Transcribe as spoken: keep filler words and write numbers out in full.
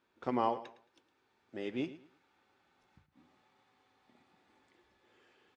come out, maybe.